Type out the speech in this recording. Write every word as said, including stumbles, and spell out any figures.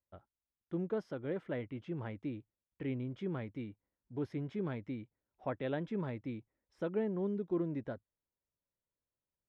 तुमकां सगळे फ्लायटीची म्हायती, ट्रेनींची म्हायती, बसींची म्हायती, हॉटेलांची म्हायती, सगळें नोंद करून दितात.